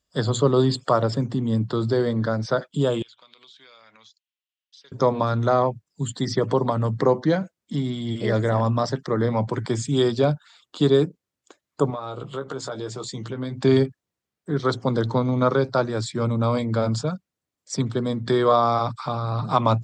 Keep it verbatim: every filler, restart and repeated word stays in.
Eso solo dispara sentimientos de venganza y ahí es cuando los ciudadanos se toman la justicia por mano propia y agravan Exacto. más el problema, porque si ella quiere tomar represalias o simplemente eh, responder con una retaliación, una venganza, simplemente va a, a matar